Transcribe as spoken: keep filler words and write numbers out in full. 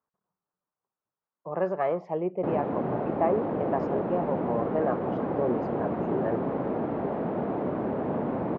Horrez gain, Zalditeriako kapitain eta Santiagoko Ordenako zaldun izendatu zuten.